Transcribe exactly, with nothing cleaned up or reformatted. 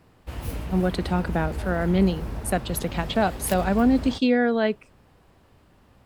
on what to talk about for our mini, except just to catch up. So I wanted to hear, like